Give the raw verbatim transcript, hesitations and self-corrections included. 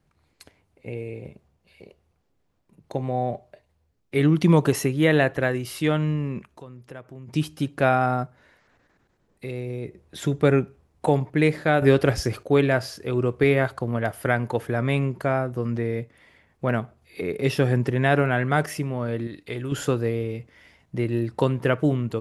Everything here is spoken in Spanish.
eh, eh, como el último que seguía la tradición contrapuntística eh, súper compleja de otras escuelas europeas como la franco-flamenca, donde, bueno, eh, ellos entrenaron al máximo el, el uso de, del contrapunto,